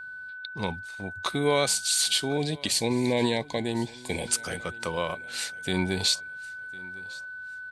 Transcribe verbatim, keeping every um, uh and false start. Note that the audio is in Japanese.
まあ、僕は正直そんなにアカデミックな使い方は全然し